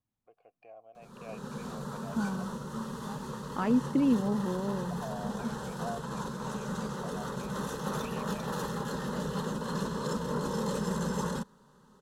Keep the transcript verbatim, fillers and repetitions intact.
खट्टे आम है ना, इनकी आइसक्रीम हाँ आइसक्रीम ओहो